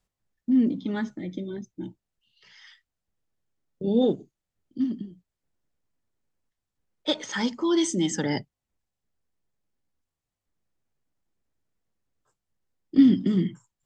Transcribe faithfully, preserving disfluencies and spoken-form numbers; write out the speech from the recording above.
うん、行きました、行きました。おお。うんうん。え、最高ですね、それ。うんうん。